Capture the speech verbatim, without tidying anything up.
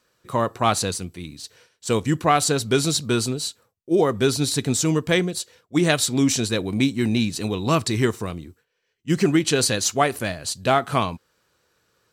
card processing fees. So if you process business to business or business to consumer payments, we have solutions that will meet your needs and would love to hear from you. You can reach us at swipe fast dot com.